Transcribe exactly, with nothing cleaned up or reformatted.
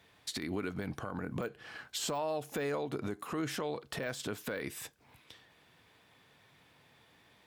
It would have been permanent. But Saul failed the crucial test of faith.